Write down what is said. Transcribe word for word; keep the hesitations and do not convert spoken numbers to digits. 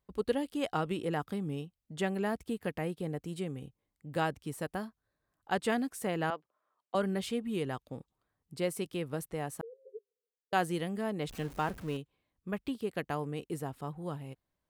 पुतरा के आबी इलाक़े में जंगलात की कटाई के नतीजे में गाद की सतह, अचानक सैलाब और नशेबी इलाक़ों जैसे कि वसत आसाम, काज़ीरंगा नेशनल पार्क में मिट्टी के कटाव में इज़ाफ़ा हुआ है।